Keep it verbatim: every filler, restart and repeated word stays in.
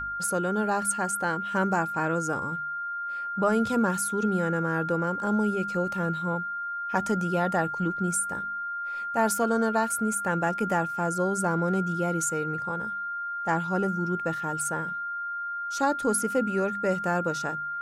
سالن رقص هستم هم بر فراز آن. با اینکه محصور میان مردمم اما یکه و تنها. حتی دیگر در کلوب نیستم. در سالن رقص نیستم بلکه در فضا و زمان دیگری سیر میکنم. در حال ورود به خلسه‌ام. شاید توصیف بیورک بهتر باشد.